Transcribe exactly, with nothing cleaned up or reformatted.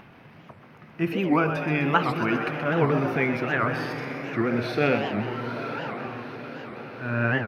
If you weren't here last week, I know one of the things that I asked during the sermon, uh,